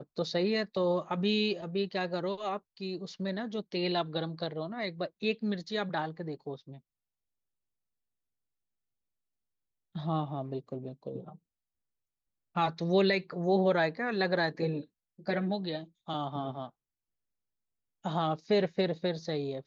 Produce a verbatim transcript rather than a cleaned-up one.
तो सही है। तो अभी अभी क्या करो आप कि उसमें ना जो तेल आप गरम कर रहे हो ना, एक बार एक मिर्ची आप डाल के देखो उसमें। हाँ हाँ बिल्कुल बिल्कुल। हाँ तो वो लाइक वो हो रहा है क्या, लग रहा है तेल गर्म हो गया है? हाँ हाँ हाँ। हाँ फिर फिर फिर सही है,